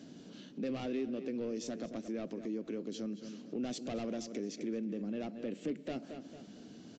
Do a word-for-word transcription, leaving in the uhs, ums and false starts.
de Madrid, no tengo esa capacidad porque yo creo que son unas palabras que describen de manera perfecta